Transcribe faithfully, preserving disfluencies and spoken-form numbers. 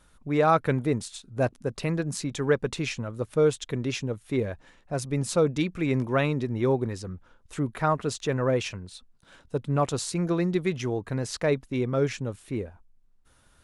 We are convinced that the tendency to repetition of the first condition of fear has been so deeply ingrained in the organism through countless generations that not a single individual can escape the emotion of fear.